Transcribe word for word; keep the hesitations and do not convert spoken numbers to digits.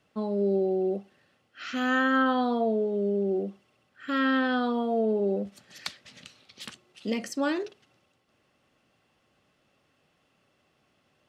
how, how, how. Next one.